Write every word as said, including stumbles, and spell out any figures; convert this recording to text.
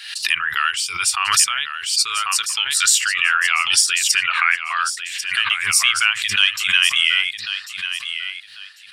in regards to this homicide. So that's the closest street area. Obviously, it's into Hyde Park. And you can see back in nineteen ninety-eight,